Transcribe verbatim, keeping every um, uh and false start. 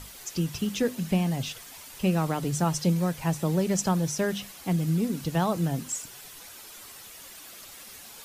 The teacher vanished. K R L D's Austin York has the latest on the search and the new developments.